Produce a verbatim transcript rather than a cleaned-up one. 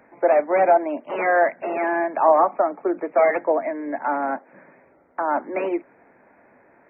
that I've read on the air, and I'll also include this article in uh, uh, May's